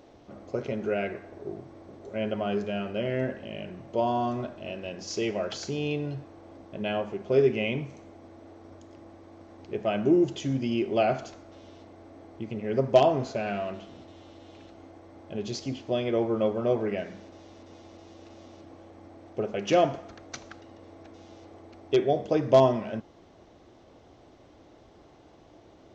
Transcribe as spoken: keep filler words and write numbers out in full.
Click and drag randomize down there and bong, and then save our scene. And now if we play the game, if I move to the left, you can hear the bong sound. And it just keeps playing it over and over and over again. But if I jump, it won't play bong.